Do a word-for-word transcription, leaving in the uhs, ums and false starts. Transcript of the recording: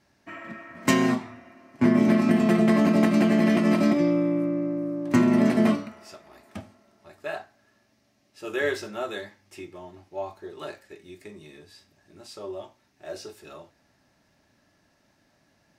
So there's another T-Bone Walker lick that you can use in the solo as a fill.